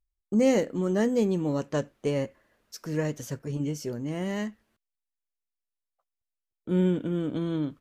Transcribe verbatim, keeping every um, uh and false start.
ね、もう何年にもわたって作られた作品ですよね。うんうんうん。